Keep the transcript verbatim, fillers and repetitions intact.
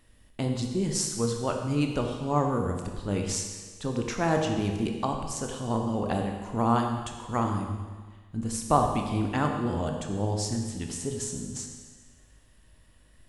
And this was what made the horror of the place, till the tragedy of the opposite hollow added crime to crime, and the spot became outlawed to all sensitive citizens.